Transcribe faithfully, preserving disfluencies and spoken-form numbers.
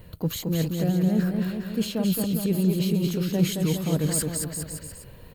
Ku śmiertelnych tysiąc dziewięćdziesięciu sześciu chorych.